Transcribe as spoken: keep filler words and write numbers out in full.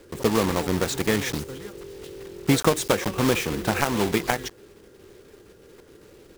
of the Romanov investigation. He's got special permission to handle the actual